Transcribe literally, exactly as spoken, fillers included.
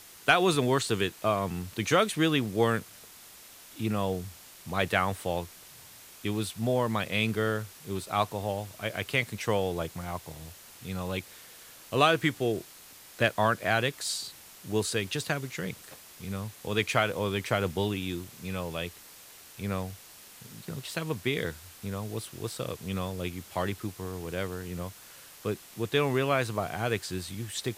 that was the worst of it. Um, the drugs really weren't, you know, my downfall. It was more my anger. It was alcohol. I, I can't control, like, my alcohol. You know, like, a lot of people that aren't addicts will say, just have a drink, you know, or they try to, or they try to bully you, you know, like, you know, you know, just have a beer, you know, what's, what's up, you know, like you party pooper or whatever, you know, but what they don't realize about addicts is you stick